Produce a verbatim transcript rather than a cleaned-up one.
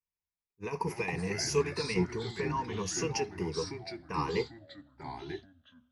L'acufene è solitamente un fenomeno soggettivo, tale